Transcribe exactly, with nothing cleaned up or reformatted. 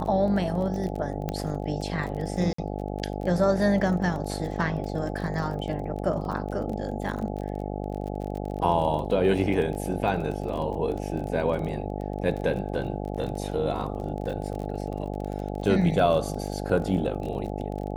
欧美或日本什么比起来，就是有时候真的跟朋友吃饭也是会看到有些人就各花各的这样。哦，对啊，尤其可能吃饭的时候，或者是在外面在等等等车啊，或者等什么的时候，就比较科技冷漠一点。